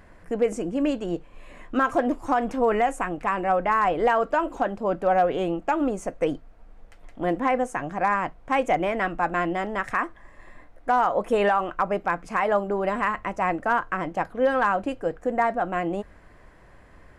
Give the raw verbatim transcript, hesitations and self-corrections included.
คือเป็นสิ่งที่ไม่ดีมาคอนโทรลและสั่งการเราได้เราต้องคอนโทรลตัวเราเองต้องมีสติเหมือนไพ่พระสังฆราชไพ่จะแนะนำประมาณนั้นนะคะก็โอเคลองเอาไปปรับใช้ลองดูนะคะอาจารย์ก็อ่านจากเรื่องราวที่เกิดขึ้นได้ประมาณนี้